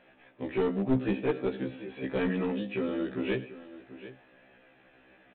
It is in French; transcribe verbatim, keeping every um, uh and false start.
Donc euh, beaucoup de tristesse parce que c'est quand même une envie que, que j'ai.